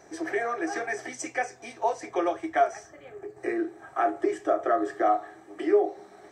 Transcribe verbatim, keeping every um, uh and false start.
y sufrieron lesiones físicas y o psicológicas. El artista Travis Scott vio